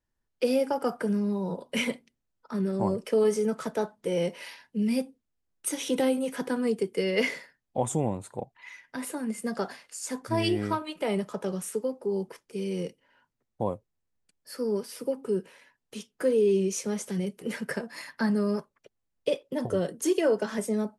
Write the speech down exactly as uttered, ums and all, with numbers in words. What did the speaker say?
映画学の、えあの、はい。教授の方って、めっちゃ左に傾いてて、あ、そうなんですか。あ、そうなんです。なんか、社え会派え、みたいな方がすごく多くて、はい。そう、すごくびっくりしましたね。なんか、あの、え、なんはい。か、授業が始まっ